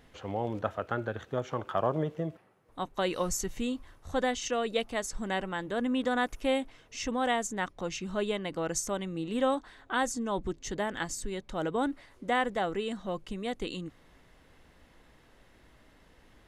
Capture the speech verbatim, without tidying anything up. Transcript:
شما هم دفعتاً در اختیارشان قرار میدیم. آقای آصفی خودش را یک از هنرمندان می‌داند که شمار از نقاشی‌های نگارستان ملی را از نابود شدن از سوی طالبان در دوره حاکمیت این